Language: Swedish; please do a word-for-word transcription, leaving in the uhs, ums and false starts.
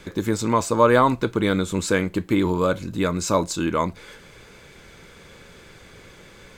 Det finns en massa varianter på det nu som sänker pH-värdet lite grann i saltsyran.